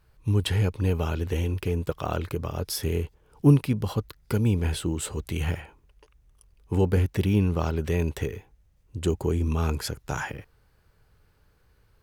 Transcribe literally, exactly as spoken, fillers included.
مجھے اپنے والدین کے انتقال کے بعد سے ان کی بہت کمی محسوس ہوتی ہے۔ وہ بہترین والدین تھے جو کوئی مانگ سکتا ہے۔